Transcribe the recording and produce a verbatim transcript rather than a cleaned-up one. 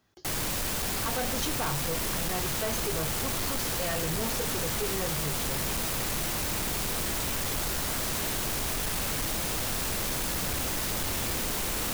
Ha partecipato ai vari festival Fluxus e alle mostre sulle fiere del Zucchero.